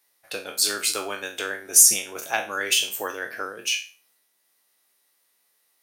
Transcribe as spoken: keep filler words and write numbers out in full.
and observes the women during the scene with admiration for their courage.